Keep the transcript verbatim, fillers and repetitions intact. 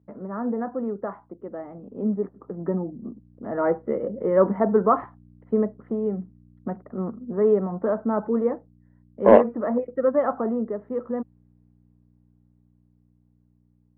من عند نابولي وتحت كده يعني، انزل الجنوب لو عايز، لو بتحب البحر. في مك... في مك... زي منطقة اسمها بوليا، هي اه بتبقى هي بتبقى زي اقاليم كده، في اقليم